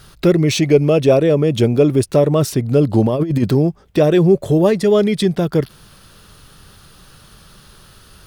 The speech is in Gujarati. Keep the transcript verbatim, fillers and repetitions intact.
ઉત્તર મિશિગનમાં જ્યારે અમે જંગલ વિસ્તારમાં સિગ્નલ ગુમાવી દીધું, ત્યારે હું ખોવાઈ જવાની ચિંતા કરતો હતો.